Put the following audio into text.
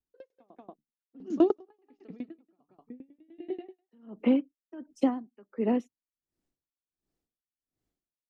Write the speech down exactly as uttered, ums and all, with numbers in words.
そう捉える人もいるのか。へえ。そう、ペットちゃんと暮らす